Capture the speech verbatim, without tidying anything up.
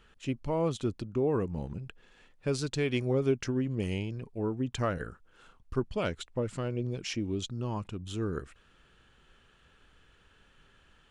She paused at the door a moment, hesitating whether to remain or retire, perplexed by finding that she was not observed.